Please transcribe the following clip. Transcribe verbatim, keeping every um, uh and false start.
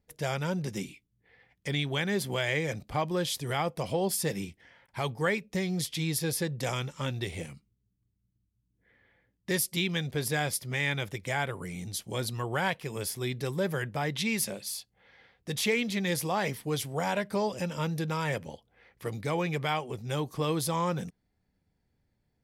done unto thee. And he went his way and published throughout the whole city how great things Jesus had done unto him. This demon-possessed man of the Gadarenes was miraculously delivered by Jesus. The change in his life was radical and undeniable, from going about with no clothes on and